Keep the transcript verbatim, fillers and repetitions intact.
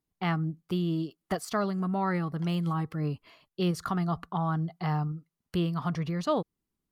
um, the that Stirling Memorial, the main library, is coming up on um, being one hundred years old.